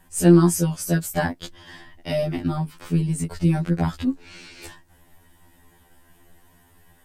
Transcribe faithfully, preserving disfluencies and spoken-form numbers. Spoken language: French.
seulement sur Substack. Euh, maintenant, vous pouvez les écouter un peu partout.